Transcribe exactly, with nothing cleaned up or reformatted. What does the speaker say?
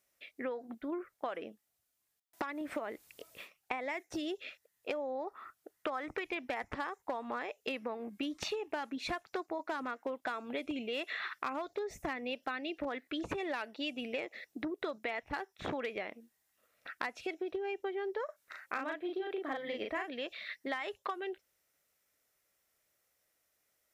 রোগ দূর করে। পানি ফল অ্যালার্জি ও তলপেটের ব্যথা কমায় এবং বিছে বা বিষাক্ত পোকামাকড় কামড়ে দিলে আহত স্থানে পানি ফল পিষে লাগিয়ে দিলে দ্রুত ব্যথা সরে যায়। আজকের ভিডিও এই পর্যন্ত। আমার ভিডিওটি ভালো লেগে থাকলে লাইক কমেন্ট